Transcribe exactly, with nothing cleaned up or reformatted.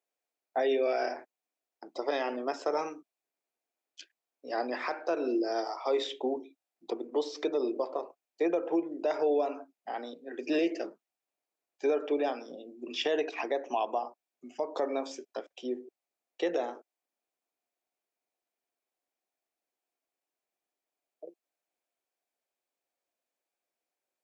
أيوه، أنت فاهم يعني مثلا، يعني حتى الهاي سكول أنت بتبص كده للبطل تقدر تقول ده هو أنا، يعني ريليتابل، تقدر تقول يعني بنشارك حاجات مع بعض، بنفكر نفس التفكير كده.